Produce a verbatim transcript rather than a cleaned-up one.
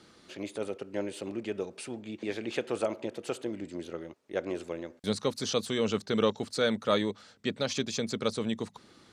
Maszynista zatrudniony są ludzie do obsługi. Jeżeli się to zamknie, to co z tymi ludźmi zrobią, jak nie zwolnią? Związkowcy szacują, że w tym roku w całym kraju piętnaście tysięcy pracowników